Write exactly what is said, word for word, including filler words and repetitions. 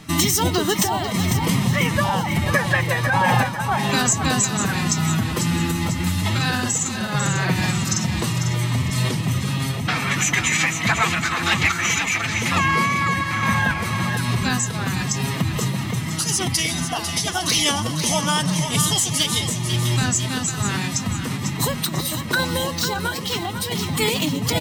Disons de retard. Disons de cette épreuve. Passe, passe, passe. Passe, passe. Tout ce que tu fais, c'est avoir notre répercussion sur le vivant. Passe, passe. Présenté par Pierre-Adrien, Roman et François-Xavier. Passe, passe, passe. Retour sur un mec qui a marqué l'actualité et les